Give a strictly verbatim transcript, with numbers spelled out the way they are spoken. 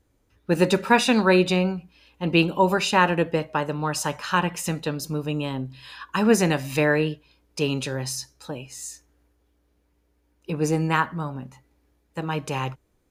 With the depression raging and being overshadowed a bit by the more psychotic symptoms moving in, I was in a very dangerous place. It was in that moment that my dad